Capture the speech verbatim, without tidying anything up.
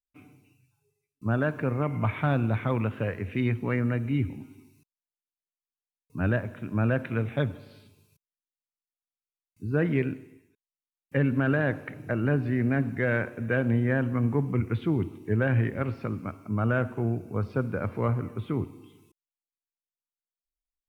ملاك الرب حال حول خائفيه وينجيهم، ملاك, ملاك للحفظ، زي الملاك الذي نجى دانيال من جب الأسود، إلهي أرسل ملاكه وسد أفواه الأسود.